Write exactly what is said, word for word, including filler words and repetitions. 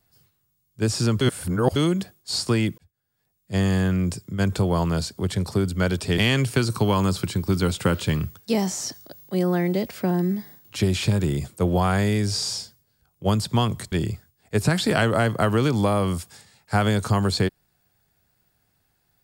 This is important. Food, sleep, and mental wellness, which includes meditation, and physical wellness, which includes our stretching. Yes, we learned it from Jay Shetty, the wise once monk. It's actually, I, I, I really love having a conversation